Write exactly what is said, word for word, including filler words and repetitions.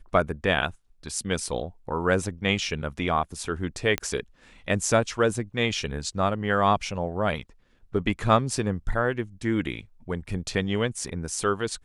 by the death, dismissal, or resignation of the officer who takes it, and such resignation is not a mere optional right, but becomes an imperative duty when continuance in the service